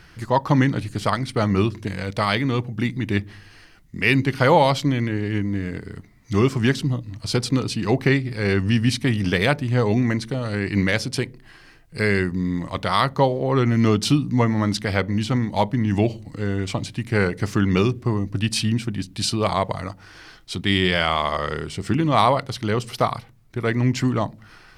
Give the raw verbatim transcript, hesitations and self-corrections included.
De kan godt komme ind, og de kan sagtens være med. Der er ikke noget problem i det. Men det kræver også en, en, noget for virksomheden at sætte sig ned og sige, okay, vi, vi skal lære de her unge mennesker en masse ting. Øhm, og der går noget tid, hvor man skal have dem ligesom op i niveau, øh, sådan så de kan, kan følge med på, på de teams, hvor de, de sidder og arbejder. Så det er selvfølgelig noget arbejde, der skal laves på start. Det er der ikke nogen tvivl om.